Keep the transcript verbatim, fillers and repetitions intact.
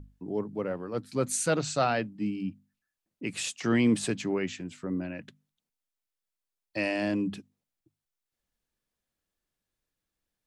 whatever. Let's let's set aside the extreme situations for a minute. And